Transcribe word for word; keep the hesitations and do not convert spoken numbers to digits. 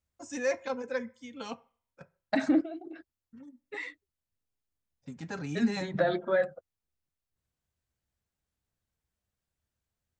Sí, déjame tranquilo. Sí, qué terrible. Sí, tal cual.